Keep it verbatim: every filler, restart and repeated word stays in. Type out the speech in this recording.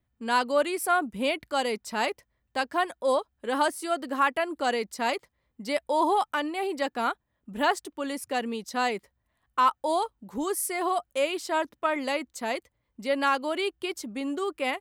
नागोरीसँ भेँट करैत छथि तखन ओ रहस्योद्घाटन करैत छथि जे ओहो अन्यहि जकाँ भ्रष्ट पुलिसकर्मी छथि, आ ओ घूस सेहो एहि शर्त पर लैत छथि जे नागोरी किछु बिन्दुकेँ